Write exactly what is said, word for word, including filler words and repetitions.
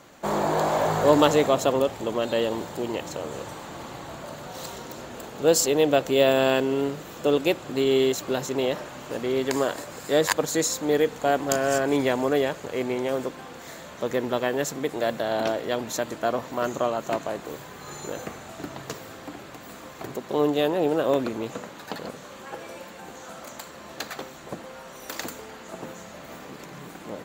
Oh masih kosong lur, belum ada yang punya soalnya. Terus ini bagian toolkit di sebelah sini ya. Jadi cuma ya persis mirip sama Ninja Mono ya. Ininya untuk bagian belakangnya sempit, nggak ada yang bisa ditaruh mantrol atau apa itu. Nah, untuk pengunciannya gimana? Oh gini. Nah,